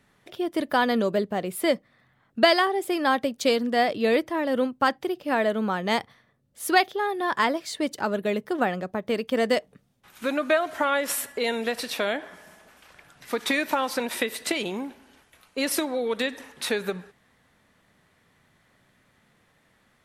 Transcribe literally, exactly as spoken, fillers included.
இலக்கியத்திற்கான Nobel பரிசு பெலாரஸை நாட்டைச் சேர்ந்த எழுத்தாளரும் பத்திரிகையாளருமான ஸ்வெட்லானா அலெக்ஸ்விச் அவர்களுக்கு வழங்கப்பட்டிருக்கிறது. The Nobel Prize in Literature for two thousand fifteen is awarded to the